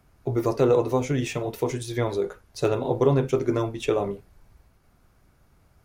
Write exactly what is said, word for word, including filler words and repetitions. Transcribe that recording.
"Obywatele odważyli się utworzyć związek, celem obrony przed gnębicielami."